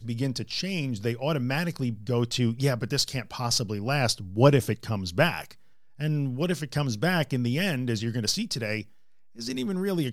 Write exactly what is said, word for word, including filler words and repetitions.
begin to change, they automatically go to, yeah, but this can't possibly last. What if it comes back? And what if it comes back in the end, as you're going to see today, isn't even really a